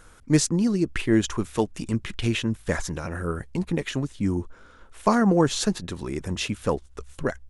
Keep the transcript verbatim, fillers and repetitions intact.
Miss Neelie appears to have felt the imputation fastened on her in connection with you far more sensitively than she felt the threat.